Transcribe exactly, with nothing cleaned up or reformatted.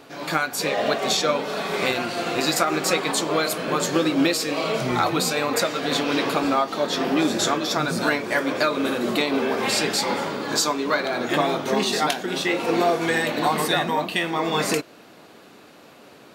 content with the show, and it's just time to take it to what's, what's really missing, I would say, on television when it comes to our culture and music. So I'm just trying to bring every element of the game to one oh six, so it's only right I had to call it. I appreciate the love, man. You know what I'm saying? On camera, I want to say